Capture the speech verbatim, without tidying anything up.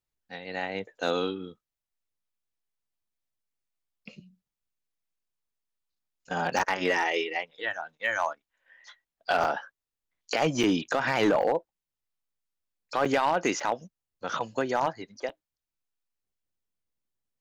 Đây đây, từ từ. Ờ, đây đây, đây nghĩ ra rồi, nghĩ ra rồi. Ờ, cái gì có hai lỗ, có gió thì sống, mà không có gió thì nó chết.